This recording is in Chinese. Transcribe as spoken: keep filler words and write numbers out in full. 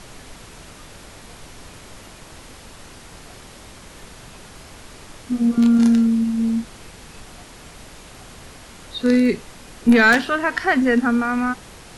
嗯，所以女儿说她看见她妈妈